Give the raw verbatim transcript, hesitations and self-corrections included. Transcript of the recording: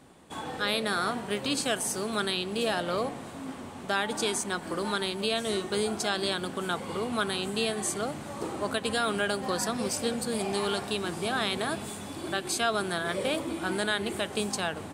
అయినా బ్రిటిషర్స్ మన ఇండియాలో దాడి చేసినప్పుడు, మన ఇండియాను విభజించాలి అనుకున్నప్పుడు మన ఇండియన్స్లో ఒకటిగా ఉండడం కోసం ముస్లిమ్స్ హిందువులకి మధ్య ఆయన రక్షాబంధన్ అంటే బంధనాన్ని కట్టించాడు.